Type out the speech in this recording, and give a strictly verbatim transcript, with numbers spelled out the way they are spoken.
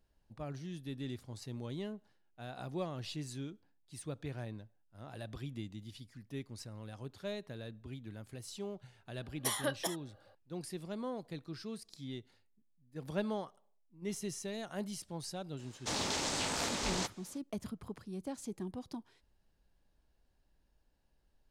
On parle juste d'aider les Français moyens à avoir un chez eux qui soit pérenne, hein, à l'abri des, des difficultés concernant la retraite, à l'abri de l'inflation, à l'abri de plein de choses. Donc c'est vraiment quelque chose qui est vraiment nécessaire, indispensable dans une société. Pour les Français, être propriétaire, c'est important.